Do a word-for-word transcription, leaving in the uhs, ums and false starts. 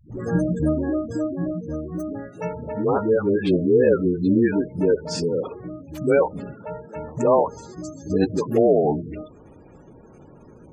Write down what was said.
My damage is there, the music gets uh, felt, felt, it's formed.